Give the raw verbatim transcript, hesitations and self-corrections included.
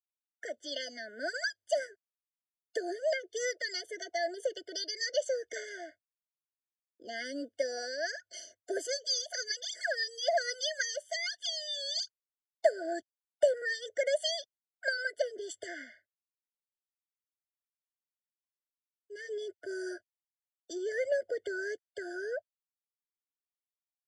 こちらのももちゃん。どんなキュートな姿を見せてくれるのでしょうか。なんと、ご主人様にほんにほんにマッサージ。とっても愛くるしいももちゃんでした。何か嫌なことあった？